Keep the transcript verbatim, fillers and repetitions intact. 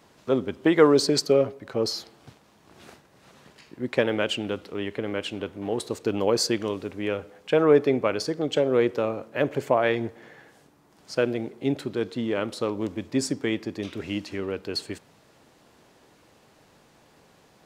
a little bit bigger resistor, because we can imagine that, or you can imagine that most of the noise signal that we are generating by the signal generator, amplifying, sending into the D E amp cell will be dissipated into heat here at this fifty.